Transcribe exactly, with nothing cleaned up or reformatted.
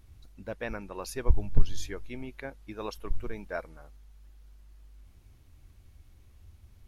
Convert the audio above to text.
Depenen de la seva composició química i de l'estructura interna.